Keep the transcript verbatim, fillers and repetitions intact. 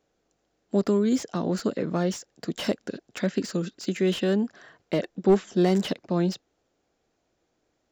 motorists are also advised to check the traffic so situation at both land checkpoints